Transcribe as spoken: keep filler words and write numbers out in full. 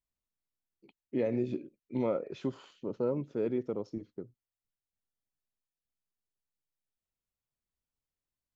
يعني ش- ما شوف فاهم في قرية الرصيف كده.